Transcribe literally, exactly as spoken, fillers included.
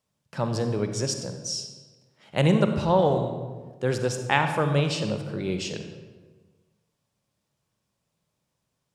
comes into existence. And in the poem, there's this affirmation of creation.